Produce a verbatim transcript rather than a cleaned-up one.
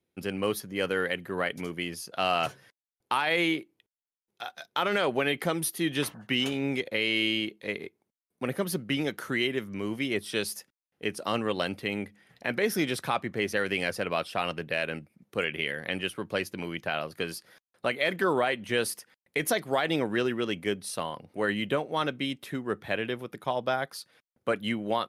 and most of the other Edgar Wright movies. Uh, I, I don't know, when it comes to just being a, a, when it comes to being a creative movie, it's just, it's unrelenting, and basically just copy paste everything I said about Shaun of the Dead and put it here, and just replace the movie titles. Because like Edgar Wright just, it's like writing a really, really good song where you don't want to be too repetitive with the callbacks, but you want